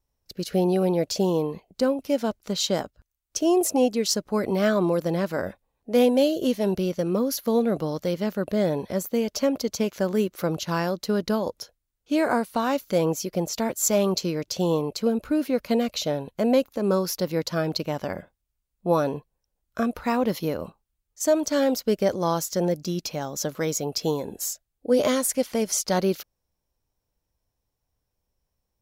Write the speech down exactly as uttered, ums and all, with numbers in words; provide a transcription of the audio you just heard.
Between you and your teen, don't give up the ship. Teens need your support now more than ever. They may even be the most vulnerable they've ever been as they attempt to take the leap from child to adult. Here are five things you can start saying to your teen to improve your connection and make the most of your time together. one. I'm proud of you. Sometimes we get lost in the details of raising teens. We ask if they've studied